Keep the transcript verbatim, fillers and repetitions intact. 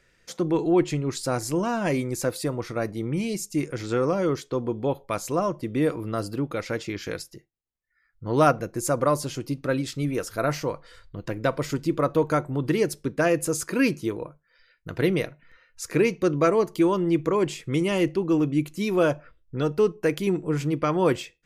Чтобы очень уж со зла и не совсем уж ради мести, желаю, чтобы Бог послал тебе в ноздрю кошачьей шерсти. Ну ладно, ты собрался шутить про лишний вес, хорошо, но тогда пошути про то, как мудрец пытается скрыть его. Например, скрыть подбородки он не прочь, меняет угол объектива, но тут таким уж не помочь.